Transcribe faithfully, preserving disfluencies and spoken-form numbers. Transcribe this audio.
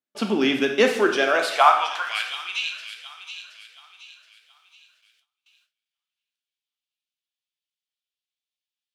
to believe that if we're generous, God will provide what we need.